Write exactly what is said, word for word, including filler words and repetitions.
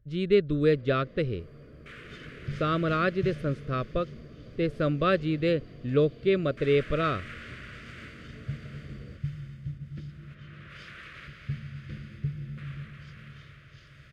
जी दे दुए जागत हे। सामराज दे संस्थापक ते संभाजी दे लौह्के मतरेऽ भ्राऽ।